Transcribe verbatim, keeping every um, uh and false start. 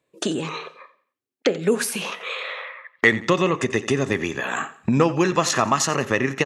¿Quién? De Lucy. En todo lo que te queda de vida, no vuelvas jamás a referirte